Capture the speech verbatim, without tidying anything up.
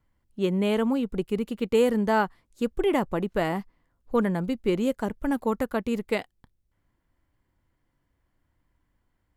எந்நேரமும் இப்படி கிறுக்கிட்டே இருந்தா எப்படிடா படிப்ப? உன்ன நம்பி பெரிய கற்பனை கோட்டை கட்டியிருக்கேன்.